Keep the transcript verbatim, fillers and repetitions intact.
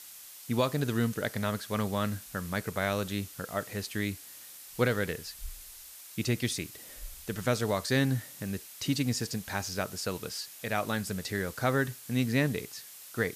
You walk into the room for Economics one oh one, or microbiology, or art history, whatever it is. You take your seat. The professor walks in, and the teaching assistant passes out the syllabus. It outlines the material covered and the exam dates. Great.